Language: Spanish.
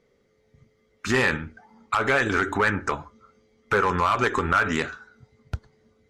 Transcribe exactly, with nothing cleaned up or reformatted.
Bien, haga el recuento, pero no hable con nadie.